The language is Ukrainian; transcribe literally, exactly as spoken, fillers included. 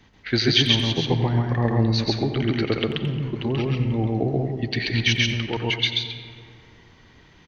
Фізична особа має право на свободу літературну, художню, наукову і технічну творчість.